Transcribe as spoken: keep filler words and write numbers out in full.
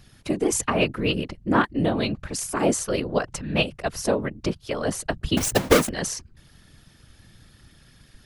To this I agreed, not knowing precisely what to make of so ridiculous a piece of business.